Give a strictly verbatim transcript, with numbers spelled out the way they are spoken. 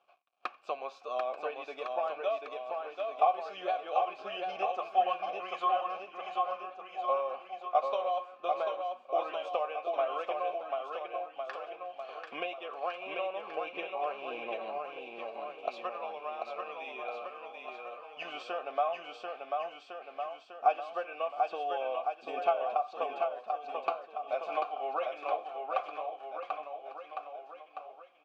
It's almost uh, it's ready almost, to get primed uh, up. To get primed up. Obviously, you have your oven preheated to four hundred degrees on. Uh, I start off. I start off. Order you start in my oregano, my oregano, my oregano. Make it rain on them. Make it rain on them. I spread it all around. I spread it the. Use a certain amount. Use a certain amount. Use a certain amount. I just spread enough until uh, the entire top's covered. Entire top's covered. That's enough of oregano. Oregano. Oregano. Oregano.